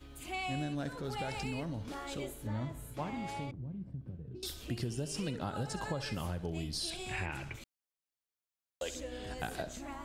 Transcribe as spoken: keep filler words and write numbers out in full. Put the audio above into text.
and then life goes back to normal. So, you know, why do you think? Why do you think that is? Because that's something. I, that's a question I've always had. Like. I,